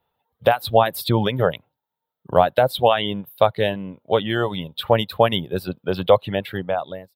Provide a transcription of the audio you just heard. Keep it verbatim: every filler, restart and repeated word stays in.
That's why it's still lingering, right? That's why in fucking, what year are we in? twenty twenty, there's a there's a documentary about Lance